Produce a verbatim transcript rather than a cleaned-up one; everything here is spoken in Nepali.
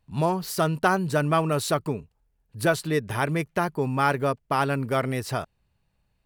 म सन्तान जन्माउन सकूँ जसले धार्मिकताको मार्ग पालन गर्नेछ।